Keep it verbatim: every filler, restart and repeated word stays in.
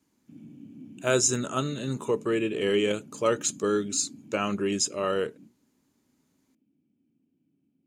As an unincorporated area, Clarksburg's boundaries are